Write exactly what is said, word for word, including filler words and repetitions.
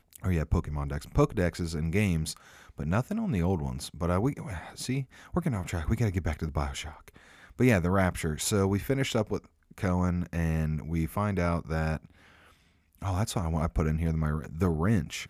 or yeah, Pokemon decks, Pokedexes and games, but nothing on the old ones. But uh, we see, we're getting off track. We got to get back to the Bioshock. But yeah, the Rapture. So we finished up with Cohen, and we find out that, oh, that's why I want I put in here the my the wrench.